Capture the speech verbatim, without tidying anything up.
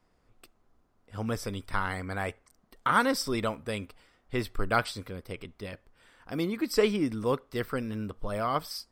he'll miss any time, and I honestly don't think his production is going to take a dip. I mean, you could say he looked different in the playoffs